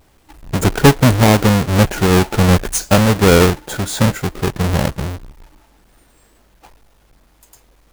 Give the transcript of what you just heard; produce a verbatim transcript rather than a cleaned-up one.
The Copenhagen Metro connects Amager to central Copenhagen.